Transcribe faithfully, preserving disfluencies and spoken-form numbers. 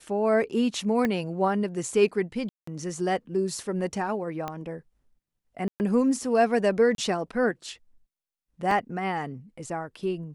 For each morning one of the sacred pigeons is let loose from the tower yonder, and on whomsoever the bird shall perch, that man is our king.